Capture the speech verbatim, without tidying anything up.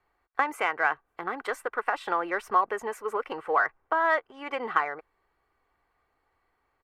I'm Sandra, and I'm just the professional your small business was looking for, but you didn't hire me.